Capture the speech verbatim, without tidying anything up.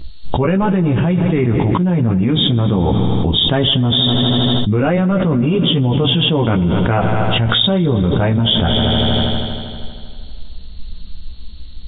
これまでに入っている国内のニュースなどをお伝えします。村山と三市元首相がみっか、ひゃくさいを迎えました。